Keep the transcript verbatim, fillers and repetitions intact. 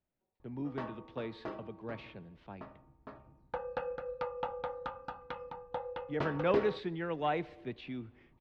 to move into the place of aggression and fight. You ever notice in your life that you